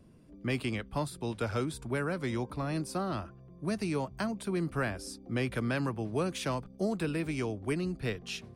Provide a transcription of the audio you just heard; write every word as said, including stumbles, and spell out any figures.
making it possible to host wherever your clients are. Whether you're out to impress, make a memorable workshop, or deliver your winning pitch,